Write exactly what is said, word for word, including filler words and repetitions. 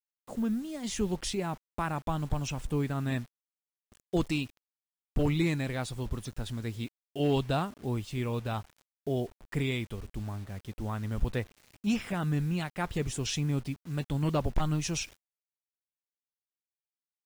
έχουμε μία αισιοδοξία παραπάνω πάνω σε αυτό. Ήταν ότι πολύ ενεργά σε αυτό το project θα συμμετέχει ο Όντα, ο Eiichiro Oda, ο creator του manga και του anime. Οπότε είχαμε μία κάποια εμπιστοσύνη ότι με τον Όντα από πάνω ίσως